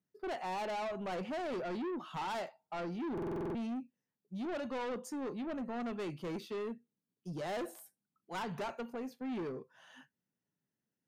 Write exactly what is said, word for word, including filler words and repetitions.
put an ad out and like, hey, are you hot? Are you ready? You want to go to, you want to go on a vacation? Yes. Well, I got the place for you.